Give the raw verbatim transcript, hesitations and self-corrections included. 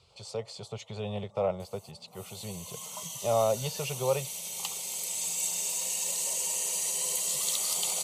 секси с точки зрения электоральной статистики, уж извините. Если же говорить